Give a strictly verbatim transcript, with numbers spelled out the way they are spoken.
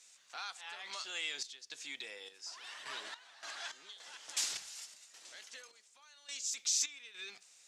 After Actually, it was just a few days. Until we finally succeeded in